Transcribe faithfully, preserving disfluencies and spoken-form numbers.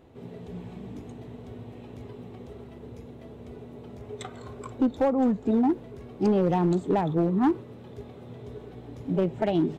Y por último, enhebramos la aguja de frente.